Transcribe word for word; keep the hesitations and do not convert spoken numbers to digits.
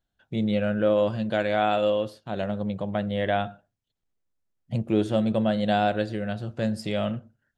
Vinieron los encargados, hablaron con mi compañera. Incluso mi compañera recibió una suspensión